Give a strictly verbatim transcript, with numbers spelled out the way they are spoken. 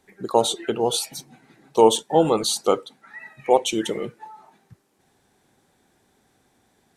Because it was those omens that brought you to me.